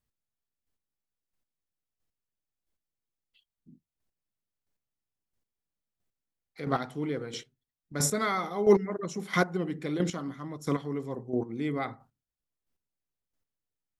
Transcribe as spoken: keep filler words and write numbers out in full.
ابعتهولي يا باشا. بس انا اول مره اشوف حد ما بيتكلمش عن محمد صلاح وليفربول، ليه بقى؟